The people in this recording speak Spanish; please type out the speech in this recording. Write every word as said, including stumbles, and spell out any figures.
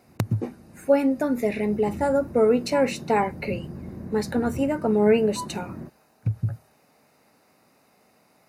Fue entonces reemplazado por Richard Starkey, más conocido como Ringo Starr.